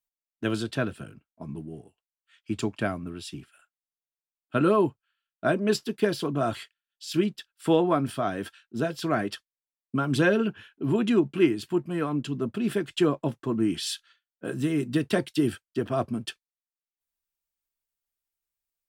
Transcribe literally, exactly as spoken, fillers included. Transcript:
There was a telephone on the wall. He took down the receiver. "Hello, I'm Mister Kesselbach, Suite four one five. That's right. Mademoiselle, would you please put me on to the Prefecture of Police, uh, the Detective Department?"